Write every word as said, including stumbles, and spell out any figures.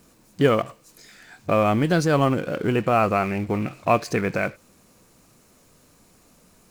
Joo. Ää, miten siellä on ylipäätään niin kuin aktiviteet?